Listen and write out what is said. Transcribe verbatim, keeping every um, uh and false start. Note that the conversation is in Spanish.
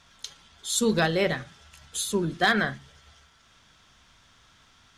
su galera. ¡ sultana!